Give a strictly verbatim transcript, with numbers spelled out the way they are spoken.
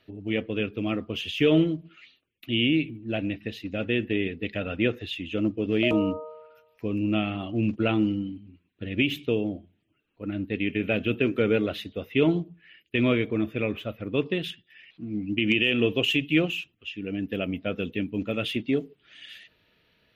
voy a poder tomar posesión y las necesidades de, de cada diócesis. Yo no puedo ir un, con una, un plan previsto con anterioridad. Yo tengo que ver la situación, tengo que conocer a los sacerdotes, viviré en los dos sitios, posiblemente la mitad del tiempo en cada sitio,